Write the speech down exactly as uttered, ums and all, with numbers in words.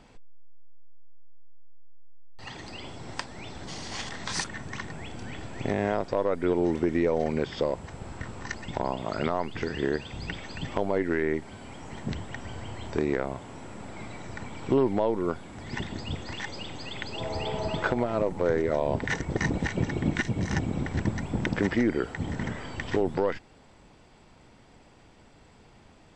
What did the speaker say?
Yeah, I thought I'd do a little video on this uh, uh, anemometer here, homemade rig. The uh, little motor come out of a uh, computer, little brush